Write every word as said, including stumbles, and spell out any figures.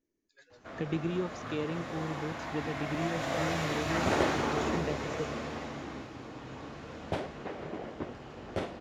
The degree of scaring coexists with the degree of being morally and motion deficient.